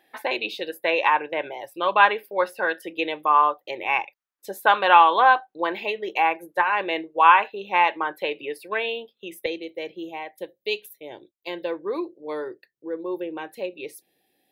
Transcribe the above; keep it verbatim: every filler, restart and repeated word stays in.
Mercedes should have stayed out of that mess. Nobody forced her to get involved and act. To sum it all up, when Haley asked Diamond why he had Montavious' ring, he stated that he had to fix him. And the root work, removing Montavious'